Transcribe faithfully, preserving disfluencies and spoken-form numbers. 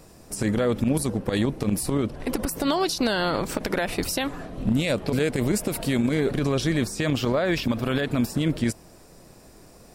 Играют музыку, поют, танцуют. Это постановочно фотографии все? Нет, для этой выставки мы предложили всем желающим отправлять нам снимки из